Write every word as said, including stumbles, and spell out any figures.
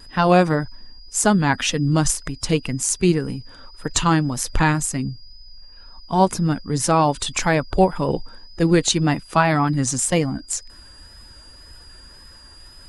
However, some action must be taken speedily, for time was passing. Altamont resolved to try a porthole through which he might fire on his assailants.